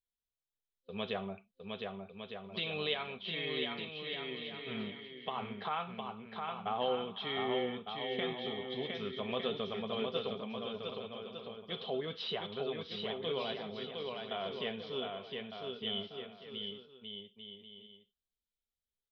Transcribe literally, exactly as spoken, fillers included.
怎么讲呢？怎么讲呢？怎么讲呢？尽量去嗯反抗反抗，然后去劝阻阻止怎么的怎么的这种怎么的这种这种又偷又抢的这种行为，对我来讲，对我来讲，呃，显示显示你你你你你。